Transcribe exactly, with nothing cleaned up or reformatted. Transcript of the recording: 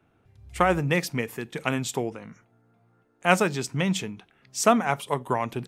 Try the next method to uninstall them. As I just mentioned, some apps are granted